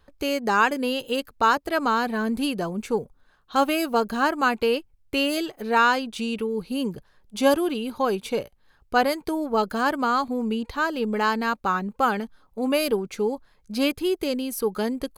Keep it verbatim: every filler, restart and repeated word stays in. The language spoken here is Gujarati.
તે દાળને એક પાત્રમાં રાંધી દઉં છું. હવે વઘાર માટે તેલ, રાઈ, જીરું, હિંગ જરૂરી હોય છે પરંતુ વઘારમાં હું મીઠા લીમડાના પાન પણ ઉમેરું છું જેથી તેની સુગંધ